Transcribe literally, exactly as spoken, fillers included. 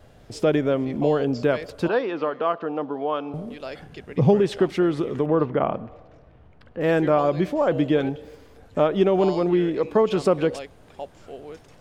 Study them more in depth. Today is our doctrine number one, the Holy Scriptures, the Word of God. And uh, before I begin, uh, you know, when, when we approach a subject